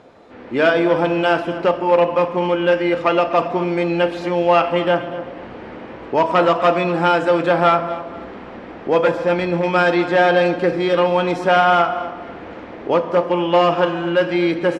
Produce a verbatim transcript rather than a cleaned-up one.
يا أيها الناس اتقوا ربكم الذي خلقكم من نفس واحدة وخلق منها زوجها وبث منهما رجالا كثيرا ونساء واتقوا الله الذي تسألون